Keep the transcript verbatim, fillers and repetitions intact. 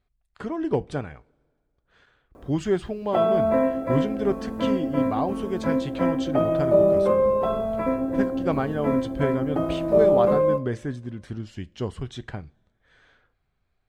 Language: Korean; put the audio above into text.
그럴 리가 없잖아요. 보수의 속마음은 요즘 들어 특히 이 마음속에 잘 지켜놓지를 못하는 것 같습니다. 태극기가 많이 나오는 집회에 가면 피부에 와닿는 메시지들을 들을 수 있죠. 솔직한.